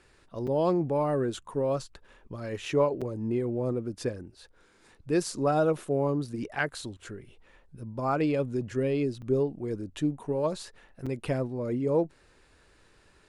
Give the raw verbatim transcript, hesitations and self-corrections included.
A long bar is crossed by a short one near one of its ends. This latter forms the axle tree. The body of the dray is built where the two cross and the cattle are yoked.